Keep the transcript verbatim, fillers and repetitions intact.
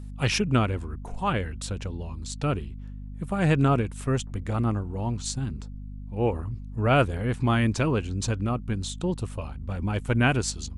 I should not have required such a long study if I had not at first begun on a wrong scent, or, rather, if my intelligence had not been stultified by my fanaticism.